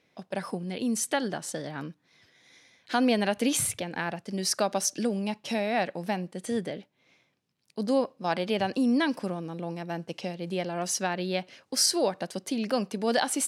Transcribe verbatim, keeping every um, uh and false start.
operationer inställda, säger han. Han menar att risken är att det nu skapas långa köer och väntetider. Och då var det redan innan coronan långa vänteköer i delar av Sverige och svårt att få tillgång till både assistent